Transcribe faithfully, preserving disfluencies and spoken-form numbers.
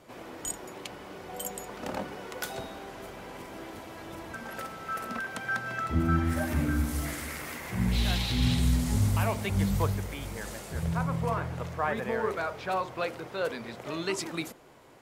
I don't think you're supposed to be here, mister. Have a fly. A private area. Read more about Charles Blake the third and his politically